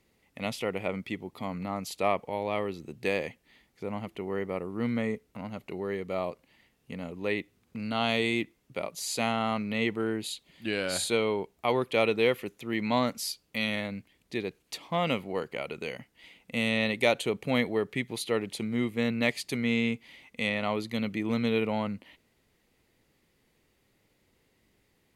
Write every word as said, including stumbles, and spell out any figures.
And I started having people come nonstop all hours of the day because I don't have to worry about a roommate. I don't have to worry about, you know, late night, about sound, neighbors. Yeah. So I worked out of there for three months and did a ton of work out of there. And it got to a point where people started to move in next to me, and I was going to be limited on